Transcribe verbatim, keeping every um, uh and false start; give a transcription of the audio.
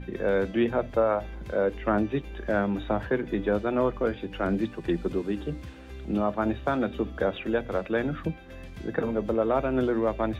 دوی حتی ترانزیت مسافر اجازه نه ورکول چې ترانزیت وکړي په دوبۍ کې. نو افغانستان نه څوک استرالیا ته راتلای نشو ځکه موږ بل لار نه لرو. افغانستان